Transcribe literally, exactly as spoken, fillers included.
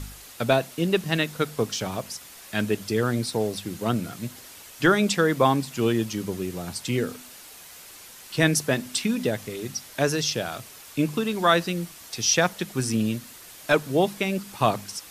about independent cookbook shops and the daring souls who run them during Cherry Bomb's Julia Jubilee last year. Ken spent two decades as a chef, including rising to chef de cuisine at Wolfgang Puck's